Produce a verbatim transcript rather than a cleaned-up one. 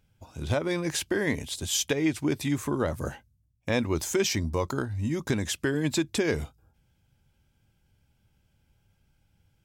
is having an experience that stays with you forever. And with Fishing Booker, you can experience it too.